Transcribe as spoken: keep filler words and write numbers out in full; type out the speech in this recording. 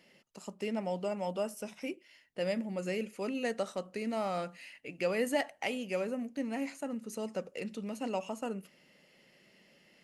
تخطينا موضوع الموضوع الصحي، تمام، هما زي الفل. تخطينا الجوازة، أي جوازة ممكن إنها يحصل انفصال. طب انتوا مثلا لو حصل